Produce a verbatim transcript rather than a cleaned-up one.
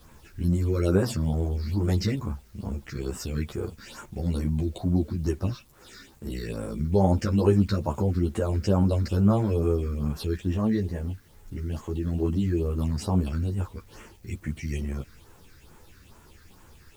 le niveau à la baisse, on joue le maintien, quoi. Donc euh, c'est vrai que bon, on a eu beaucoup beaucoup de départs. Et euh, bon, en termes de résultats, par contre, le en termes d'entraînement, euh, c'est vrai que les gens y viennent quand même. Le mercredi, vendredi, euh, dans l'ensemble, il n'y a rien à dire, quoi. Et puis, puis il y a une